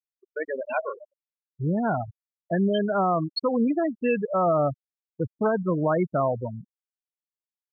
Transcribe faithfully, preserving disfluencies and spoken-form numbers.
bigger than ever. Yeah. And then, um, so when you guys did uh, the Threads of Life album,